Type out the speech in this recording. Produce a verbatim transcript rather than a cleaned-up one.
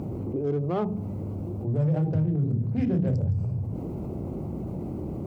Mais heureusement, vous avez entendu notre cri de détresse.